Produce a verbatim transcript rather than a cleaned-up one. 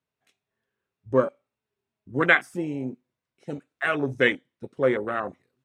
But we're not seeing him elevate the play around him.